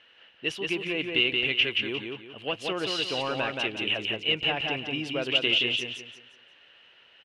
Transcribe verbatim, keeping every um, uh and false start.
This will give you a big picture view of what sort of storm activity has been impacting these weather stations